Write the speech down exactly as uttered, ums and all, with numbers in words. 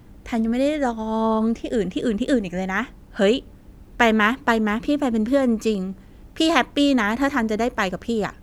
ทันยังไม่ได้ลองที่อื่นที่อื่นที่อื่นอีกเลยนะเฮ้ยไปมะไปมะพี่ไปเป็นเพื่อนจริงพี่แฮปปี้นะถ้าทันจะได้ไปกับพี่อะ